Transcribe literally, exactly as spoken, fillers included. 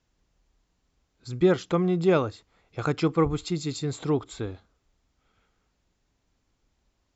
сбер что мне делать я хочу пропустить эти инструкции